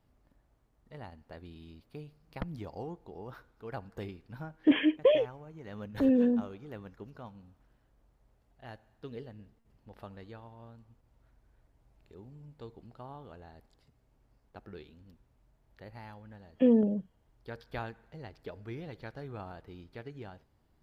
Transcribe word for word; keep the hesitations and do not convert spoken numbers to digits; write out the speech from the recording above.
Đấy là tại vì cái cám dỗ của của đồng tiền nó, nó cao quá, với lại mình ừ. ừ với lại mình cũng còn à, tôi nghĩ là một phần là do kiểu tôi cũng có gọi là tập luyện thể thao nên là ừ. cho cho ấy là trộm vía là cho tới giờ thì cho tới giờ